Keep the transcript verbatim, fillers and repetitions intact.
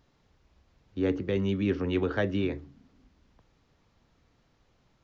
я тебя не вижу не выходи